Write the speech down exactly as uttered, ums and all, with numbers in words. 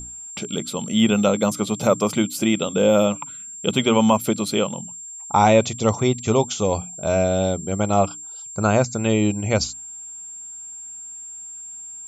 liksom, i den där ganska så täta slutstriden. Det är, jag tyckte det var maffigt att se honom. Nej, jag tyckte det var skitkul också. Eh, jag menar, den här hästen är ju en häst